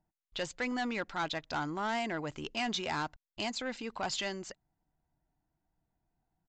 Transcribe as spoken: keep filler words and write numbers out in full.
Just bring them your project online or with the Angie app, answer a few questions,